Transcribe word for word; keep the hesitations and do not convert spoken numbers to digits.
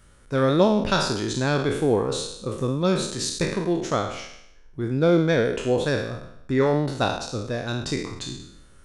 There are long passages now before us of the most despicable trash, with no merit whatever beyond that of their antiquity.